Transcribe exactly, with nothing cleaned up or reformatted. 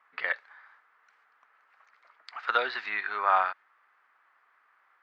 get. For those of you who are